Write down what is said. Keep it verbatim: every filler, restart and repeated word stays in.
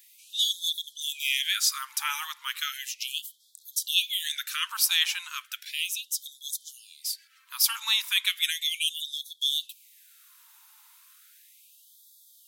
I'm Tyler with my co-host Jeff, and today we are in the conversation of deposits and withdrawals. Now certainly you think of, you know, going down to your local bank.